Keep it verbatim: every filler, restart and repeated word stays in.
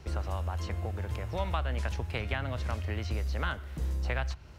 있어서 마치 꼭 이렇게 후원받으니까 좋게 얘기하는 것처럼 들리시겠지만 제가